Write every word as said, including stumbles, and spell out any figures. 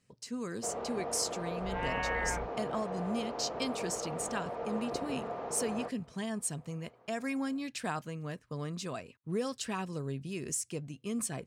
tours to extreme adventures, and all the niche, interesting stuff in between. So you can plan something that everyone you're traveling with will enjoy. Real traveler reviews give the insight